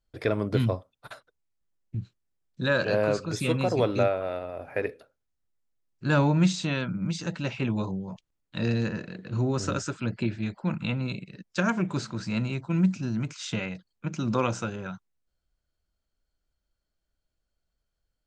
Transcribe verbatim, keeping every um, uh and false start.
كده امم بنضيفها. لا، آه، كسكس يعني بالسكر زي. ولا حرق؟ لا، هو مش مش أكلة حلوة هو. آه، هو مم. سأصف لك كيف يكون. يعني تعرف الكسكس يعني يكون مثل مثل الشعير، مثل ذرة صغيرة.